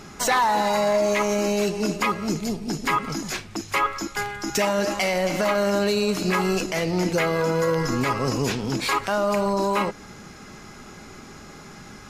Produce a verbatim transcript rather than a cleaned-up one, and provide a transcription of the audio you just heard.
Say, don't ever leave me and go, no. Oh.